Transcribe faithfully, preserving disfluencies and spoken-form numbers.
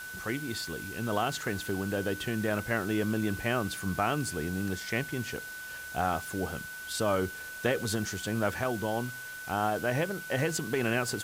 Previously, in the last transfer window, they turned down apparently a million pounds from Barnsley in the English Championship uh, for him. So that was interesting. They've held on. Uh, they haven't. It hasn't been announced. It's